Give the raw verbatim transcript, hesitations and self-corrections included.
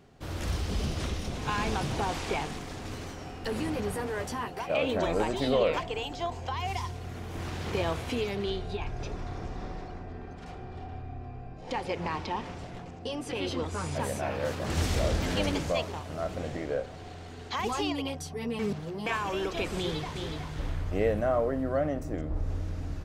I'm above death. A unit is under attack. Anyway, but here. Rocket Angel fired up. They'll fear me yet. Does it matter? Insufficient funds. Give me the signal. I'm not gonna do that. One minute remaining. Now look at me. Yeah, now where you running to?